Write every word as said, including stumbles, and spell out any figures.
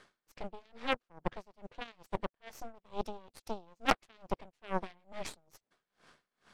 can be unhelpful because it implies that the person with A D H D is not trying to control their emotions.